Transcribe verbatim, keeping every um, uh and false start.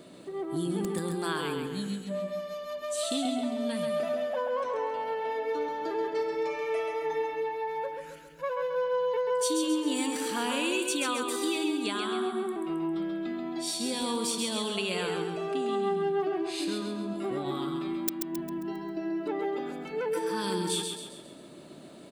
赢得满意青睐。今年海角天涯，潇潇两鬓生华。看去